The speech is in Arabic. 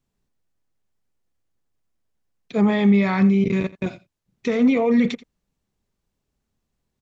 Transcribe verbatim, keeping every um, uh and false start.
تمام يعني. آه، تاني قول لي كده.